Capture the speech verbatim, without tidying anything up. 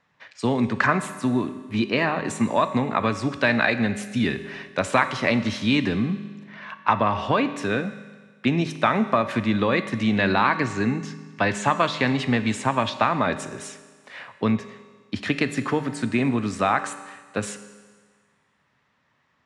So, und du kannst so wie er, ist in Ordnung, aber such deinen eigenen Stil. Das sage ich eigentlich jedem. Aber heute bin ich dankbar für die Leute, die in der Lage sind, weil Savas ja nicht mehr wie Savas damals ist. Und ich kriege jetzt die Kurve zu dem, wo du sagst, dass